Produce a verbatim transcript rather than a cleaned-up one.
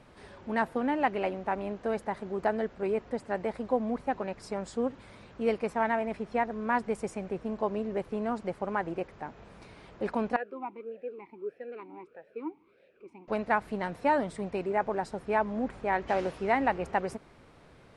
Una zona en la que el Ayuntamiento está ejecutando el proyecto estratégico Murcia Conexión Sur y del que se van a beneficiar más de sesenta y cinco mil vecinos de forma directa. El contrato va a permitir la ejecución de la nueva estación, que se encuentra financiado en su integridad por la sociedad Murcia Alta Velocidad, en la que está presente